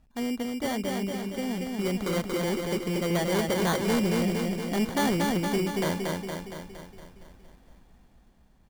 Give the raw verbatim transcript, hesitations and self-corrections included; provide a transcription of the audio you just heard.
I understand and understand the intellectual taking the letter but not reading it, and telling you to do so.